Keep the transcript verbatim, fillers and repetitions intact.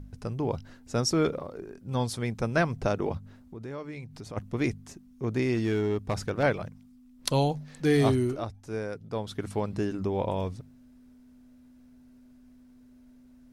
ändå. Sen så, någon som vi inte har nämnt här då, och det har vi inte svart på vitt, och det är ju Pascal Wehrlein. Ja, det är att, ju... Att eh, de skulle få en deal då av